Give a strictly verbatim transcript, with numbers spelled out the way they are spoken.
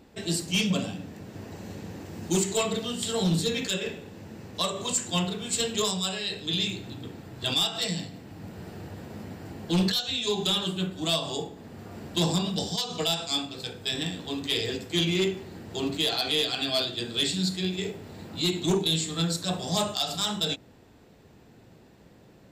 Scheme बनाए, कुछ contribution उनसे भी करें और कुछ कंट्रीब्यूशन जो हमारे मिली जमाते हैं उनका भी योगदान उसमें पूरा हो, तो हम बहुत बड़ा काम कर सकते हैं उनके हेल्थ के लिए, उनके आगे आने वाले जनरेशन्स के लिए। ये ग्रुप इंश्योरेंस का बहुत आसान तरीका